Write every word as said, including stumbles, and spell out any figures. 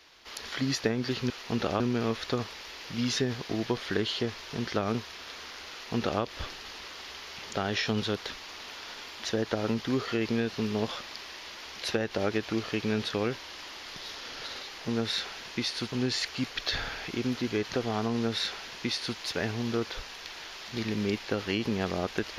fließt eigentlich nur und atme auf der Wiese Oberfläche entlang und ab. Da es schon seit zwei Tagen durchregnet und noch zwei Tage durchregnen soll. Und, das bis zu, und es gibt eben die Wetterwarnung, dass bis zu zweihundert Millimeter Regen erwartet wird.